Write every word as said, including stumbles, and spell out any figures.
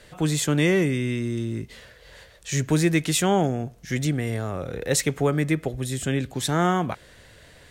Positionné et je lui posais des questions. Je lui dis mais euh, est-ce qu'elle pourrait m'aider pour positionner le coussin? Bah,